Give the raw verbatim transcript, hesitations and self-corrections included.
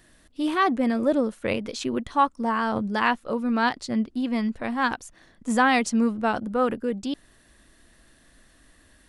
He had been a little afraid that she would talk loud, laugh overmuch, and even, perhaps, desire to move about the boat a good deal.